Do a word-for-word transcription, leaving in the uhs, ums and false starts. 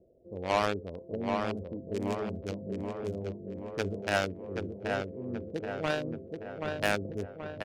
The Lars are Lars because it has it has it has it has this